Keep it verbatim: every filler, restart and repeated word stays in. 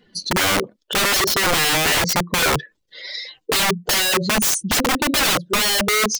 estuvo relacionada a ese color. Entonces, yo creo que lo más probable es